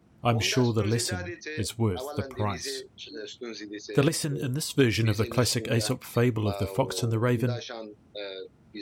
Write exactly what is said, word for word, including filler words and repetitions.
I'm sure the lesson is worth the price. The lesson in this version of the classic Aesop fable of the fox and the raven